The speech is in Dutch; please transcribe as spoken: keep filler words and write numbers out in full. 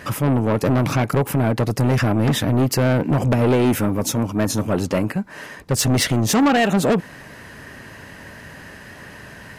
gevonden wordt. En dan ga ik er ook vanuit dat het een lichaam is en niet uh, nog bij leven, wat sommige mensen nog wel eens denken. Dat ze misschien zomaar ergens op...